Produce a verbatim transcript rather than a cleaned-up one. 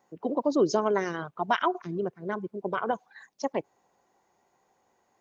Cũng có có rủi ro là có bão, à, nhưng mà tháng năm thì không có bão đâu, chắc phải